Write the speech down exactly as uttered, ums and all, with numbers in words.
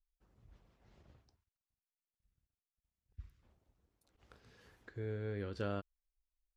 그 여자